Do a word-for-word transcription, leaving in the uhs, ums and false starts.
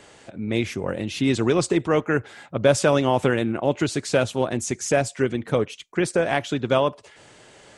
Mayshore. And she is a real estate broker, a best-selling author, and an ultra-successful and success-driven coach. Krista actually developed